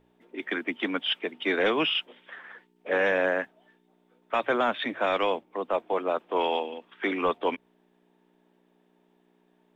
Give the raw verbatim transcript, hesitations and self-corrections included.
η κριτική με τους Κερκυραίους. Ε, θα ήθελα να συγχαρώ πρώτα απ' όλα το φίλο το